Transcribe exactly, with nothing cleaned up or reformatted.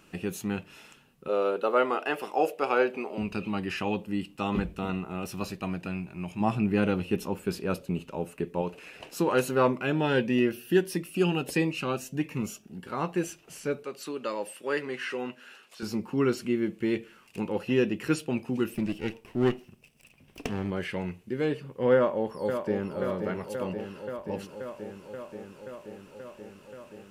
Ich jetzt mir äh, dabei mal einfach aufbehalten und hätte mal geschaut, wie ich damit dann, also was ich damit dann noch machen werde, habe ich jetzt auch fürs Erste nicht aufgebaut. So, also wir haben einmal die vierzig vierhundertzehn Charles Dickens Gratis Set dazu, darauf freue ich mich schon. Das ist ein cooles G W P und auch hier die Christbaumkugel finde ich echt cool. Äh, mal schauen, die werde ich heuer auch auf ja, den, äh, den Weihnachtsbaum aufstellen.